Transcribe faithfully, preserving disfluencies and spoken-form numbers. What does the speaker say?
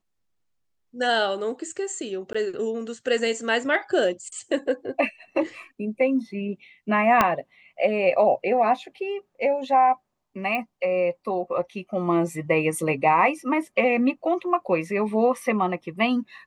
Não, nunca esqueci, um pre um dos presentes mais marcantes. Entendi. Nayara, eh, ó, eu acho que eu já, né, eh, tô aqui com umas ideias legais, mas, eh, me conta uma coisa, eu vou semana que vem